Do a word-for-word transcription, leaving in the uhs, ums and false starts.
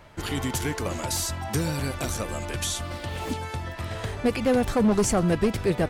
ვხედით რეკლამას და არა ახალ ამბებს. მე კიდევ ერთხელ მოგესალმებით, პირდაპირ